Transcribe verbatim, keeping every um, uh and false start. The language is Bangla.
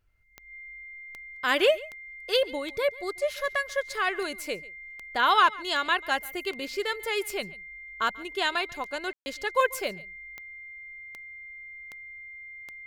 আরে, এই বইটায় পঁচিশ শতাংশ ছাড় রয়েছে, তাও আপনি আমার কাছ থেকে বেশি দাম চাইছেন। আপনি কি আমায় ঠকানোর চেষ্টা করছেন?